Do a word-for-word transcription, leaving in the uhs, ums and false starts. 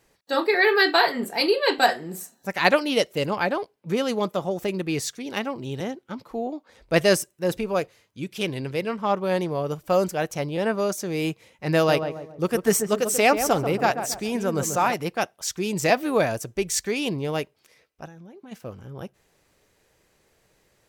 Don't get rid of my buttons. I need my buttons. It's like, I don't need it thinner. I don't really want the whole thing to be a screen. I don't need it. I'm cool. But there's those people like, you can't innovate on hardware anymore. The phone's got a ten-year anniversary. And they're like, like, like look, look at this. Look, look at Samsung. Samsung. They've got, got screens on the side. They've got screens everywhere. It's a big screen. And you're like, but I like my phone. I like